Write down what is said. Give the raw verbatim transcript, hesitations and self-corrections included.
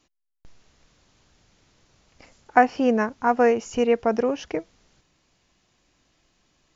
афина а вы с сири подружки